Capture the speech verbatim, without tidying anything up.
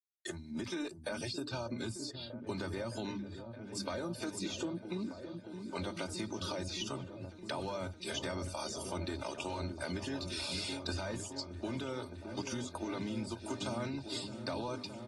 im Mittel errechnet haben, ist unter Verum zweiundvierzig Stunden, unter Placebo dreißig Stunden Dauer der Sterbephase von den Autoren ermittelt. Das heißt, unter Acetylcholamin subkutan dauert